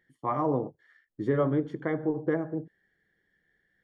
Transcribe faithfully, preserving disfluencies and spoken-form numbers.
falam, geralmente caem por terra com